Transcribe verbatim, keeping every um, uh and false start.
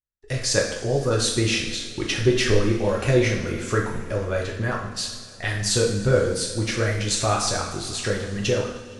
except all those species which habitually or occasionally frequent elevated mountains, and certain birds which range as far south as the Strait of Magellan.